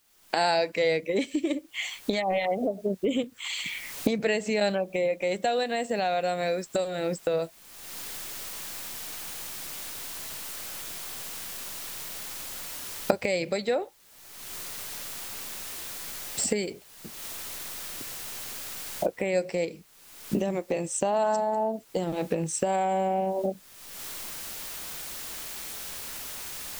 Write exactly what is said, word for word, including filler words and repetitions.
Ah, ok, ok. Ya, ya, ya, sí. Impresión, ok, ok. Está bueno ese, la verdad, me gustó, me gustó. Ok, ¿voy yo? Sí, ok, ok. Déjame pensar, déjame pensar.